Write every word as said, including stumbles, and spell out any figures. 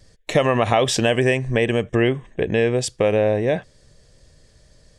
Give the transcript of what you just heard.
Come around my house and everything. Made him a brew. Bit nervous, but uh, yeah.